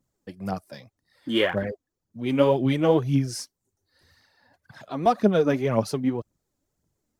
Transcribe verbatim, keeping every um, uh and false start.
like nothing. Yeah. Right. We know we know he's I'm not gonna like, you know, some people